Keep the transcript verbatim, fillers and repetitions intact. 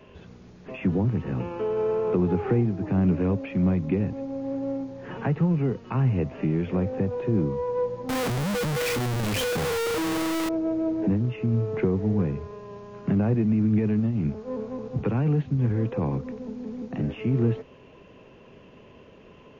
She wanted help, but was afraid of the kind of help she might get. I told her I had fears like that, too. She understood. Then she drove away, and I didn't even get her name. But I listened to her talk, and she listened.